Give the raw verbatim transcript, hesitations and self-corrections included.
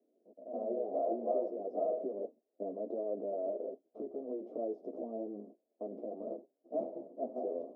Uh, yeah, enthusiasm. I feel it. Yeah, my dog uh, frequently tries to climb on camera. So.